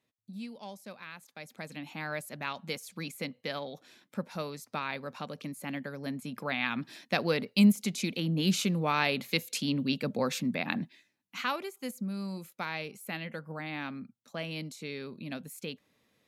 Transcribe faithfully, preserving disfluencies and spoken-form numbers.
You also asked Vice President Harris about this recent bill proposed by Republican Senator Lindsey Graham that would institute a nationwide fifteen-week abortion ban. How does this move by Senator Graham play into, you know, the state?